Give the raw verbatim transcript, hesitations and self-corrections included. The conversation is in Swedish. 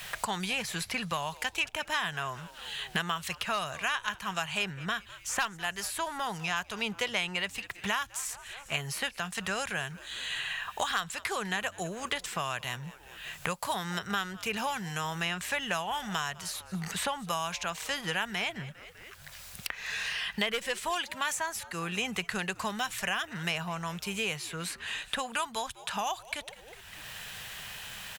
kom Jesus tillbaka till Kapernaum. När man fick höra att han var hemma samlades så många att de inte längre fick plats ens utanför dörren. Och han förkunnade ordet för dem. Då kom man till honom med en förlamad som bars av fyra män. När de för folkmassans skull inte kunde komma fram med honom till Jesus tog de bort taket